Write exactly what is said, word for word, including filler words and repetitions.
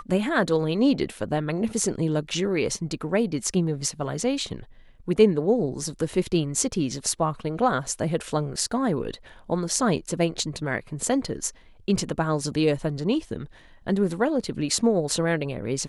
They had all they needed for their magnificently luxurious and degraded scheme of civilization. Within the walls of the fifteen cities of sparkling glass they had flung skyward, on the sites of ancient American centres, into the bowels of the earth underneath them, and with relatively small surrounding areas